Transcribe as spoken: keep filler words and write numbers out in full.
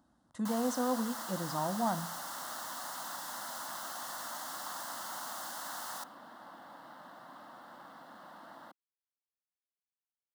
Two days or a week, it is all one.